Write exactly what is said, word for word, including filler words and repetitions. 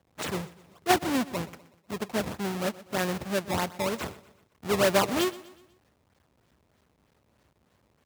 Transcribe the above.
What do you think? With a questioning look down into her broad face. You know about me?